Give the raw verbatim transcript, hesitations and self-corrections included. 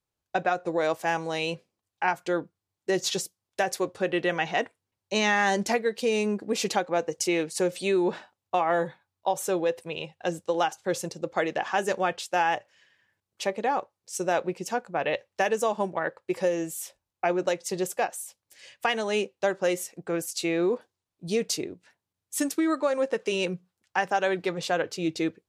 about the royal family after it's just, that's what put it in my head. And Tiger King, we should talk about that too. So if you are also with me as the last person to the party that hasn't watched that, check it out so that we could talk about it. That is all homework because I would like to discuss. Finally, third place goes to YouTube. Since we were going with the theme, I thought I would give a shout out to YouTube.